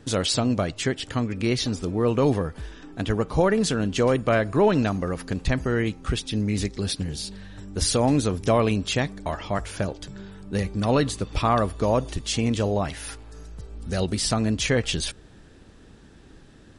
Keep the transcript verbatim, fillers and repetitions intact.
are sung by church congregations the world over, and her recordings are enjoyed by a growing number of contemporary Christian music listeners. The songs of Darlene Zschech are heartfelt. They acknowledge the power of God to change a life. They'll be sung in churches.